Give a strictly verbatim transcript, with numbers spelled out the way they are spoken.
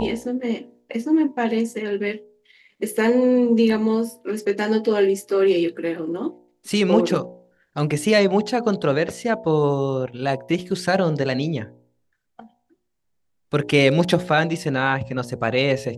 Y eso me, eso me parece, al ver, están, digamos, respetando toda la historia, yo creo, ¿no? Sí, Por, mucho. Aunque sí hay mucha controversia por la actriz que usaron de la niña. Porque muchos fans dicen, ah, es que no se parece,